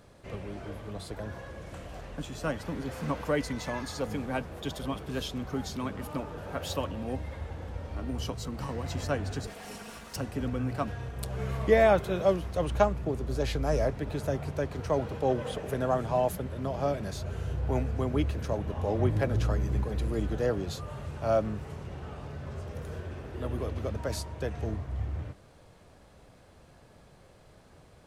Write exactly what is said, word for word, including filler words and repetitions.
but we, we lost the game. As you say, it's not as if we're not creating chances. I think we had just as much possession than Crewe tonight, if not perhaps slightly more. And more shots on goal, as you say, it's just taking them when they come. Yeah, I was, I was, I was comfortable with the possession they had because they they controlled the ball sort of in their own half and, and not hurting us. When when we controlled the ball, we penetrated and got into really good areas. Um, you know, we got we got the best dead ball